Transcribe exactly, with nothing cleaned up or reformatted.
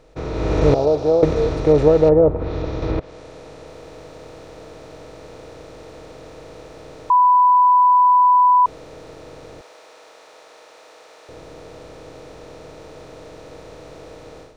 And I let go, it goes right back up.